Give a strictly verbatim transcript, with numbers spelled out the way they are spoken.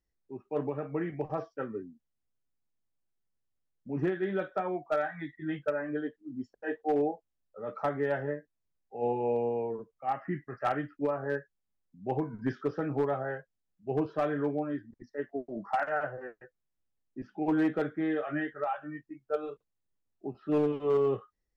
उस पर बहुत बड़ी बहस चल रही है। मुझे नहीं लगता वो कराएंगे कि नहीं कराएंगे, लेकिन विषय को रखा गया है और काफी प्रचारित हुआ है, बहुत डिस्कशन हो रहा है, बहुत सारे लोगों ने इस विषय को उठाया है। इसको लेकर के अनेक राजनीतिक दल उस